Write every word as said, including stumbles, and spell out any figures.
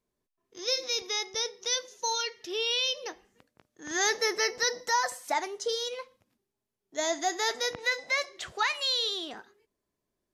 The fourteen. The seventeen. The twenty.